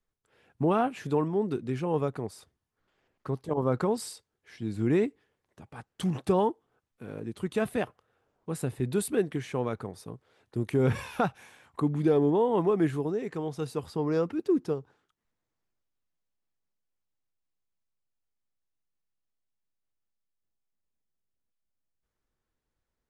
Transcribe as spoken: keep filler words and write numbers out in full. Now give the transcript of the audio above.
Moi, je suis dans le monde des gens en vacances. Quand tu es en vacances, je suis désolé, t'as pas tout le temps euh, des trucs à faire. Moi, ça fait deux semaines que je suis en vacances, hein. Donc, euh, qu'au bout d'un moment, moi, mes journées elles commencent à se ressembler un peu toutes, hein.